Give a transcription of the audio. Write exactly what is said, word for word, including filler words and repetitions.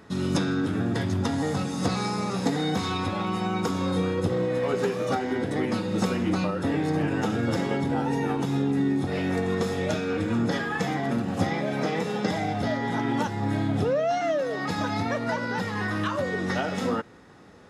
Always hate the time in between the singing part. You just stand around and try to look down. That's where